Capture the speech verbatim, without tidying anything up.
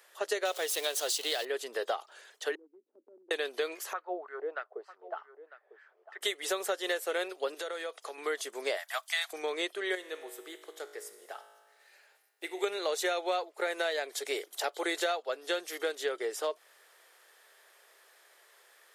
화재가 발생한 사실이 알려진 데다 전력이 차단되는 등 사고 우려를 낳고 있습니다. 특히 위성사진에서는 원자로 옆 건물 지붕에 몇 개의 구멍이 뚫려 있는 모습이 포착됐습니다. 미국은 러시아와 우크라이나 양측이 자포리자 원전 주변 지역에서